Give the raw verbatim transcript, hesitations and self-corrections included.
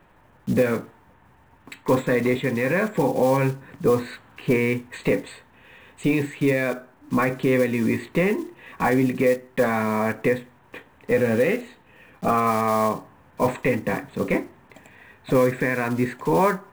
the Gauss-Seidel error for all those k steps. Since here my k value is ten, I will get uh, test error rates uh, of ten times. Okay, so if I run this code,